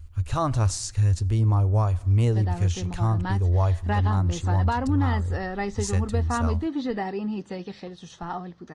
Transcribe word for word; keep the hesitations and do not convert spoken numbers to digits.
I can't ask her to be my wife merely because she can't be the wife of the man she wanted to marry. برمون از رئیس جمهور بفرمایید، به ویژه در این هیته که خیلی توش فعال بودن.